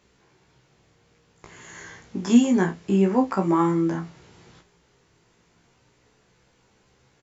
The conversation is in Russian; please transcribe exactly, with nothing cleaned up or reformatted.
дино и его команда